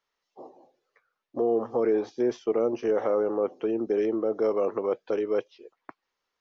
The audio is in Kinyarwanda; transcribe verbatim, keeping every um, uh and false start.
Mumporeze Solange yahawe moto imbere y'imbaga y'abantu batari bake.